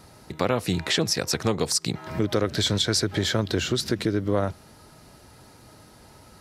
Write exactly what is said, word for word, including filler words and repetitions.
parafii ksiądz Jacek Nogowski. Był to rok tysiąc sześćset pięćdziesiąty szósty, kiedy była